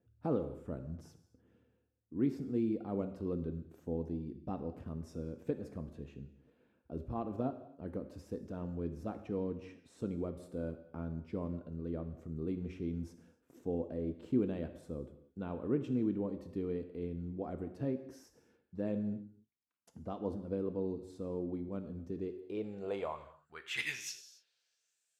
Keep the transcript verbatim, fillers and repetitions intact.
Hello friends. Recently I went to London for the Battle Cancer fitness competition. As part of that, I got to sit down with Zach George, Sonny Webster and John and Leon from the Lean Machines for a Q and A episode. Now originally we'd wanted to do it in Whatever It Takes, then that wasn't available, so we went and did it in Leon, which is